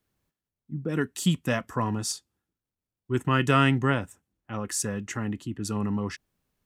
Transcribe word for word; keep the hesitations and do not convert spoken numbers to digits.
You better keep that promise. With my dying breath, Alex said, trying to keep his own emotion.